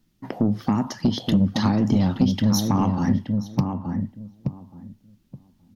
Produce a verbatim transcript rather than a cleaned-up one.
pro Fahrtrichtung Teil der Richtungsfahrbahn.